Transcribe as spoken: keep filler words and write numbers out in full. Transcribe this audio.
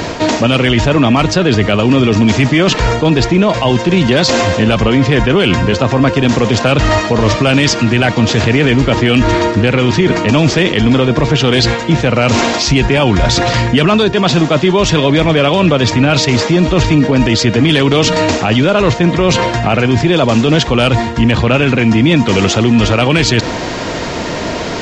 Van a realizar una marcha desde cada uno de los municipios con destino a Utrillas, en la provincia de Teruel. De esta forma quieren protestar por los planes de la Consejería de Educación de reducir en once el número de profesores y cerrar siete aulas. Y hablando de temas educativos, el Gobierno de Aragón va a destinar seiscientos cincuenta y siete mil euros a ayudar a los centros a reducir el abandono escolar y mejorar el rendimiento de los alumnos aragoneses.